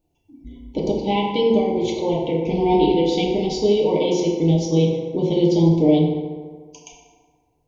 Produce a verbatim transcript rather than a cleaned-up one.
The compacting garbage collector can run either synchronously or asynchronously within its own thread.